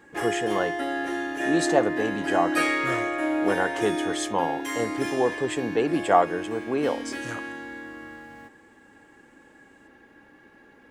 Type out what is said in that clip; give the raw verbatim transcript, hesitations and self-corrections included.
pushing, like, we used to have a baby jogger right. when our kids were small, and people were pushing baby joggers with wheels. Yeah.